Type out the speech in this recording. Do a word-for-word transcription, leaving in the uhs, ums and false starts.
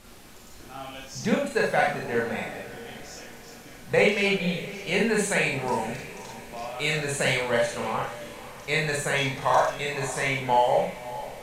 Due to the fact that they're married, they may be in the same room, in the same restaurant, in the same park, in the same mall,